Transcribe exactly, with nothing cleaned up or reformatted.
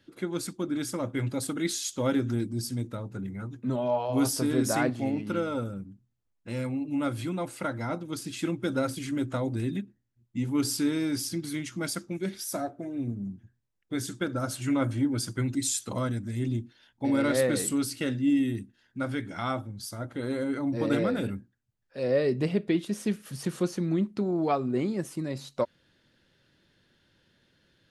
Porque você poderia, sei lá, perguntar sobre a história de- desse metal, tá ligado? Nossa, Você se verdade. encontra é, um, um navio naufragado, você tira um pedaço de metal dele e você simplesmente começa a conversar com, com esse pedaço de um navio. Você pergunta a história dele, como eram as É, pessoas que ali navegavam, saca? É, é um poder é, maneiro. é, de repente, se, se fosse muito além, assim, na história.